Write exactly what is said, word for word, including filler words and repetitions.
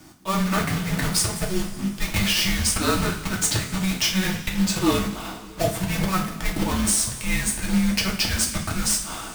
Or I can think of some four big issues there. Let's take them each in turn. Well, for me, one of the big ones is the new judges, because